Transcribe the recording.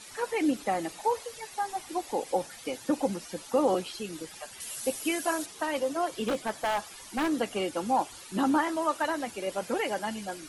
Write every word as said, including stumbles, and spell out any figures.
カフェみたいなコーヒー屋さんがすごく多くて、どこもすっごい美味しいんですよ。で、キューバンスタイルの入れ方なんだけれども、名前もわからなければどれが何なの